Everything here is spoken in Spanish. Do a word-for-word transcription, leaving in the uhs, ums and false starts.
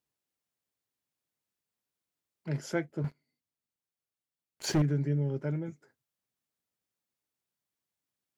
Exacto. Sí, te entiendo totalmente.